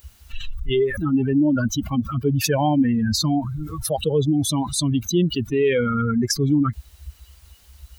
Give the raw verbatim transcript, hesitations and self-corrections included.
et un événement d'un type un, un peu différent, mais sans, fort heureusement sans, sans victime, qui était euh, l'explosion d'un